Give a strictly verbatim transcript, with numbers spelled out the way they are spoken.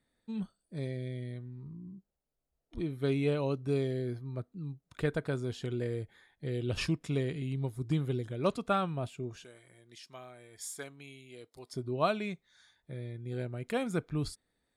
ויהיה עוד קטע כזה של לשוט לאיים אבודים ולגלות אותם, משהו שנשמע סמי פרוצדורלי, נראה מה יקרה עם זה, פלוס